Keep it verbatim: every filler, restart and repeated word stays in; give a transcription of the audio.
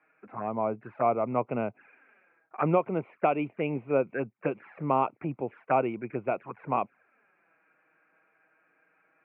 the time, I decided I'm not gonna, I'm not gonna study things that, that that smart people study, because that's what smart